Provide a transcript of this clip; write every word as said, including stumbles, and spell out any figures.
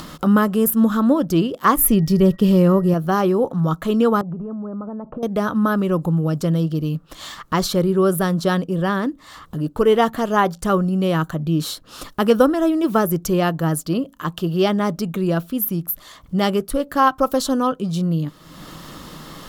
Magis Mohamudi acindire kiheo gĩa thayũ mwaka-inĩ wa ngiri ĩmwe magana kenda ma mĩrongo mũgwanja na igĩrĩ. Aciarirwo Zanjan, Iran, agĩkũrĩra Karaj taũni-inĩ ya Kurdish. Agĩthomera University ya Ghazni, akĩgĩa na degree ya physics na agĩtuĩka professional engineer.